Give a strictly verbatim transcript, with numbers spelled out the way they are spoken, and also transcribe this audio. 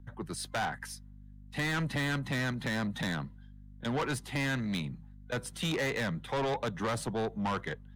with the SPACs. Tam, tam, tam, tam, tam. And what does T A M mean? That's T A M, total addressable market.